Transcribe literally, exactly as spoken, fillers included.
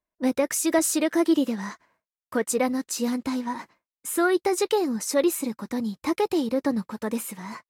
私が知る限りでは、こちらの治安隊は、そういった事件を処理することに長けているとのことですわ。